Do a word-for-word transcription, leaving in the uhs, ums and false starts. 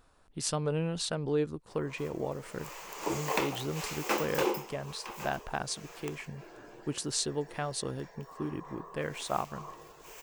He summoned an assembly of the clergy at Waterford and engaged them to declare against that pacification which the civil council had concluded with their sovereign.